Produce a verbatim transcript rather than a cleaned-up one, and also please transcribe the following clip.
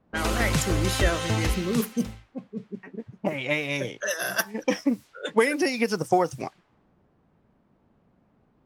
All right, T V show in this movie. Hey, hey, hey. Wait until you get to the fourth one.